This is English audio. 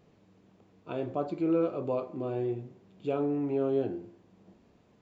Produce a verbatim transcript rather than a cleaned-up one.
I am particular about my